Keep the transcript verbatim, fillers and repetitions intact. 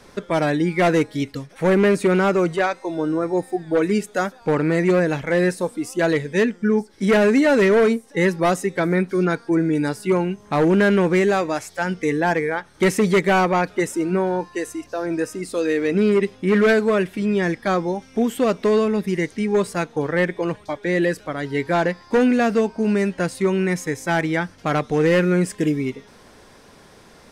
para Liga de Quito. Fue mencionado ya como nuevo futbolista por medio de las redes oficiales del club y a día de hoy es básicamente una culminación a una novela bastante larga, que si llegaba, que si no, que si estaba indeciso de venir, y luego al fin y al cabo puso a todos los directivos a correr con los papeles para llegar con la documentación necesaria para poderlo inscribir.